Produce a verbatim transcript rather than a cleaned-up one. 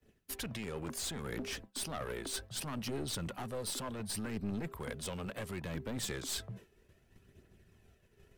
To deal with sewage, slurries, sludges and other solids-laden liquids on an everyday basis.